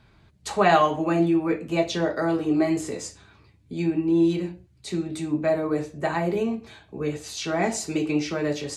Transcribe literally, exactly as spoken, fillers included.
twelve, when you get your early menses. You need to do better with dieting, with stress, making sure that you're